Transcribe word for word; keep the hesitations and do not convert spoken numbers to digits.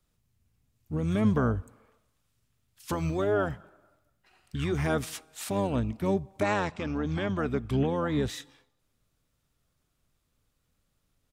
Remember from where you have fallen. Go back and remember the glorious